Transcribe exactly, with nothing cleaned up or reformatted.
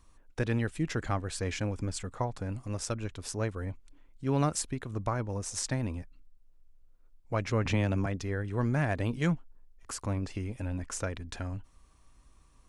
that in your future conversation with Mister Carlton on the subject of slavery, you will not speak of the Bible as sustaining it." "Why, Georgiana, my dear, you are mad, ain't you?" exclaimed he in an excited tone.